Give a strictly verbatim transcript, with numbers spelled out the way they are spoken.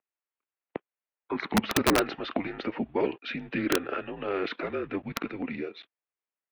Els clubs catalans masculins de futbol s'integren en una escala de vuit categories.